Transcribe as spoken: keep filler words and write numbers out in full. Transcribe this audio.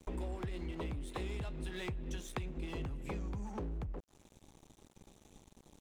Calling your name, stayed up too late, just thinking of you.